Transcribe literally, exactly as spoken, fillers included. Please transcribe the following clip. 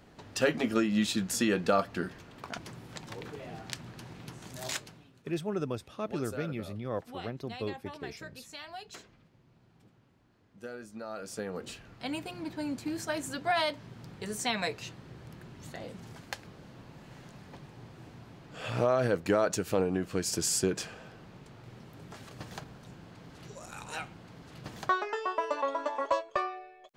Technically, you should see a doctor. It is one of the most popular venues about? in Europe for what? rental now boat vacations. My turkey sandwich? That is not a sandwich. Anything between two slices of bread is a sandwich. Say it. I have got to find a new place to sit.